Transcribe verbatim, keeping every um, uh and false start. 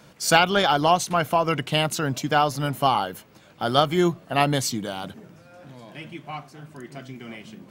Sadly, I lost my father to cancer in two thousand five. I love you, and I miss you, Dad. Thank you, Poxer, for your touching donation.